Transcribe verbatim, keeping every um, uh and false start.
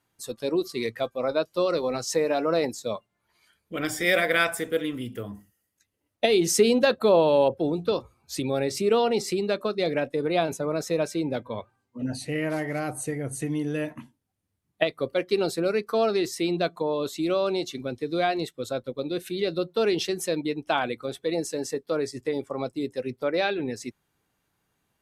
Lorenzo Terruzzi, che è caporedattore. Buonasera Lorenzo. Buonasera, grazie per l'invito. E il sindaco, appunto, Simone Sironi, sindaco di Agrate Brianza. Buonasera sindaco. Buonasera, grazie, grazie mille. Ecco, per chi non se lo ricordi, il sindaco Sironi, cinquantadue anni, sposato con due figlie, dottore in scienze ambientali, con esperienza nel settore sistemi informativi territoriali, università